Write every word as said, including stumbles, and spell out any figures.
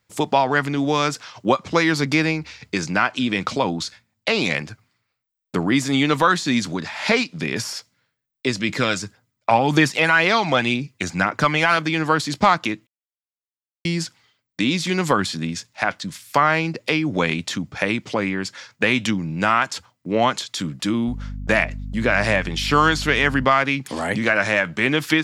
football revenue was, what players are getting is not even close. And the reason universities would hate this is because all this N I L money is not coming out of the university's pocket. These, these universities have to find a way to pay players. They do not want to do that. You got to have insurance for everybody. Right. You got to have benefits